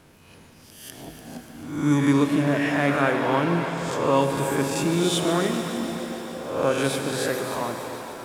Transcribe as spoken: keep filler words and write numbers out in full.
We'll be looking at Haggai one, twelve to fifteen this morning, uh, just for the sake of time.